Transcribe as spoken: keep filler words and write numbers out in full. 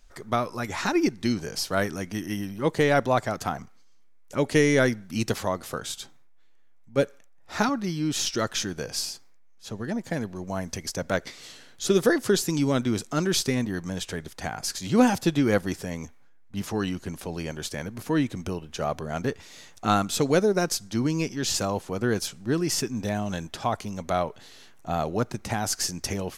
about like, how do you do this, right? Like, you, okay, I block out time. Okay, I eat the frog first. But how do you structure this? So we're going to kind of rewind, take a step back. So the very first thing you want to do is understand your administrative tasks. You have to do everything before you can fully understand it, before you can build a job around it. Um, so whether that's doing it yourself, whether it's really sitting down and talking about uh, what the tasks entail